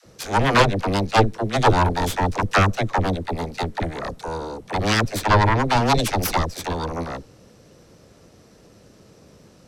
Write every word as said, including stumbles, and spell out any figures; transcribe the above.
Secondo me i dipendenti del pubblico dovrebbero essere trattati come i dipendenti del privato, premiati se lavorano bene, licenziati se lavorano male.